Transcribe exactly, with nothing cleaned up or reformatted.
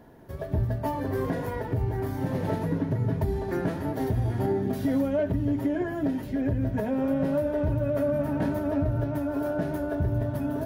شوادي كان شردها